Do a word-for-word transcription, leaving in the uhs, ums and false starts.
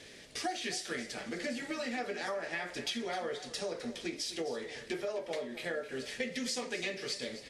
Precious screen time, because you really have an hour and a half to two hours to tell a complete story, develop all your characters, and do something interesting.